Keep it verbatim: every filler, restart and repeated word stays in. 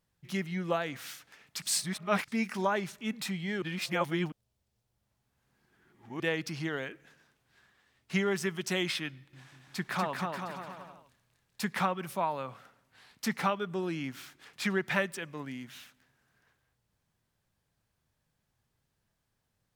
give you life, to speak life into you. Day to hear it. Hear his invitation to come, to come, to come, to come and follow, to come and believe, to repent and believe.